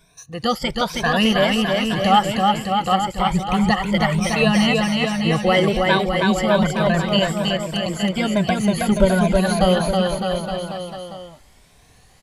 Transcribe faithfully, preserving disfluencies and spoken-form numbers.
De todos estos saberes, de todas, todas, todas, todas estas distintas tradiciones, lo cual está buenísimo compartir. En sentido me parece súper, súper,